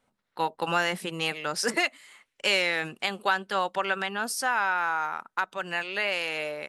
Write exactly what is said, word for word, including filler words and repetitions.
co- ¿cómo definirlos? Em, en cuanto por lo menos a, a ponerle